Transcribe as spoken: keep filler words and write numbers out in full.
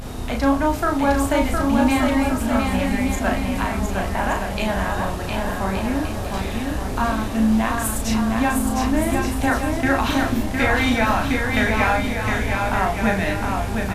I don't know for website it's only Mandarins, Mandarins, but I will look that up and I will look it up for you. Um, the next young woman, they're, they're all very young, very young, very young uh, women. Uh, women.